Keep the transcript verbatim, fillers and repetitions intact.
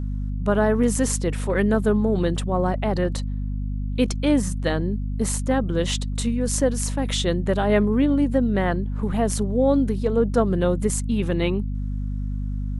But I resisted for another moment while I added, "It is, then, established to your satisfaction that I am really the man who has worn the yellow domino this evening?"